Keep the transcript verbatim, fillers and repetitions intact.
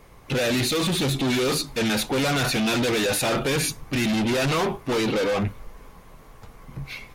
Realizó sus estudios en la Escuela Nacional de Bellas Artes Prilidiano Pueyrredón.